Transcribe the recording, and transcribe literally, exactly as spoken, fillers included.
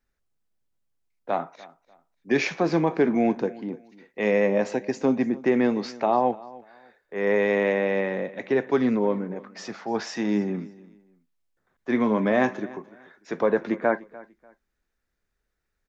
Tá. Deixa eu fazer uma pergunta aqui. É, essa questão de ter menos tal, é, é que ele é polinômio, né? Porque se fosse trigonométrico, você pode aplicar.